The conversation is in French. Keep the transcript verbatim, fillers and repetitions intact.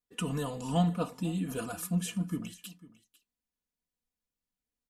tourné en grande partie vers la fonction publique.